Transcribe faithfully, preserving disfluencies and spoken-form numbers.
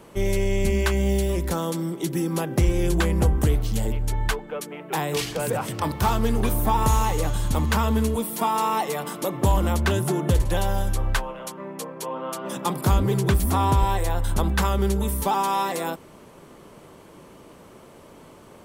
Hey, come, it be my day when no break yet. I say, I'm coming with fire, I'm coming with fire. Magbona blaze the da. I'm coming with fire, I'm coming with fire.